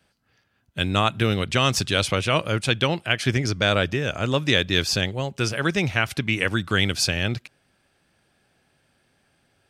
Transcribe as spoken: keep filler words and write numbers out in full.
and not doing what John suggests, which I don't actually think is a bad idea. I love the idea of saying, well, does everything have to be every grain of sand?